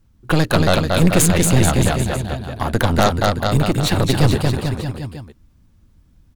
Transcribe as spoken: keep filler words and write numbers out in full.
കളെ കണ്ടാൽ എനിക്ക് സഹിക്കാനാവില്ല. അത് കണ്ടാൽ എനിക്ക് ഛർദ്ദിക്കാൻ പറ്റും.